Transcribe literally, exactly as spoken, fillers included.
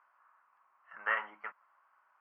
and then you can